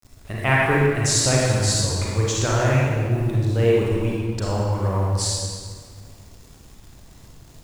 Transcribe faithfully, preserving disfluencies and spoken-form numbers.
An acrid and stifling smoke in which dying and wounded lay with weak, dull groans.